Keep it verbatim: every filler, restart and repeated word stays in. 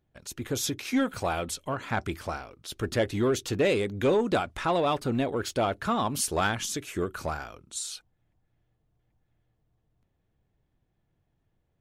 Because secure clouds are happy clouds. Protect yours today at go dot palo alto networks dot com slash secure clouds.